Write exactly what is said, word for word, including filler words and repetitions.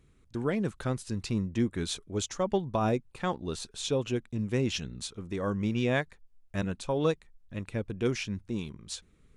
The reign of Constantine Dukas was troubled by countless Seljuk invasions of the Armeniac, Anatolic, and Cappadocian themes.